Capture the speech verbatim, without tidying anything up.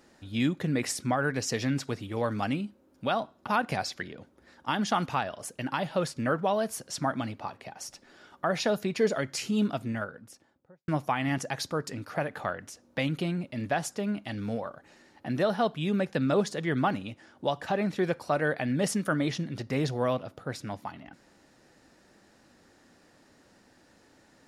You can make smarter decisions with your money? Well, a podcast for you. I'm Sean Pyles, and I host NerdWallet's Smart Money Podcast. Our show features our team of nerds, personal finance experts in credit cards, banking, investing, and more. And they'll help you make the most of your money while cutting through the clutter and misinformation in today's world of personal finance.